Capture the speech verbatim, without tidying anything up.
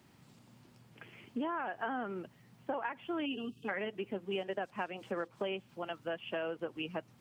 Yeah, um, so actually it started because we ended up having to replace one of the shows that we had